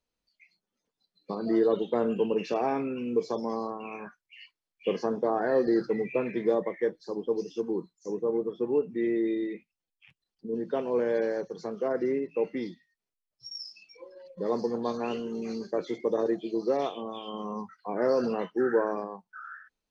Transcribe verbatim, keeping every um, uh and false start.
Nah, dilakukan pemeriksaan bersama tersangka A L ditemukan tiga paket sabu-sabu tersebut. Sabu-sabu tersebut disembunyikan oleh tersangka di topi. Dalam pengembangan kasus pada hari itu juga, uh, A L mengaku bahwa